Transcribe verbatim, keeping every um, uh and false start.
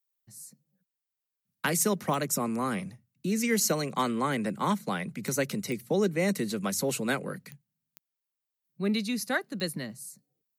I sell products online. Easier selling online than offline because I can take full advantage of my social network. When did you start the business?